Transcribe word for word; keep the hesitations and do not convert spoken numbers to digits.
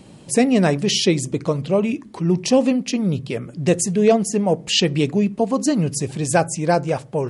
W ocenie Najwyższej Izby Kontroli kluczowym czynnikiem decydującym o przebiegu i powodzeniu cyfryzacji radia w Polsce